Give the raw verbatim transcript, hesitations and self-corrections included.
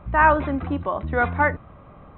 thousand people through a part